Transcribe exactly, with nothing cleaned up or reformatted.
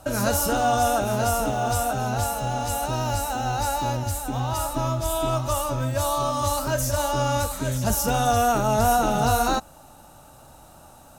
حسن حسن حسن